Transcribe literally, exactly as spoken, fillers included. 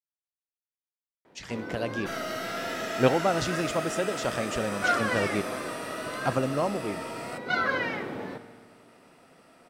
ממשיכים כרגיל. לרוב האנשים זה נשמע בסדר שהחיים שלהם ממשיכים כרגיל, אבל הם לא אמורים.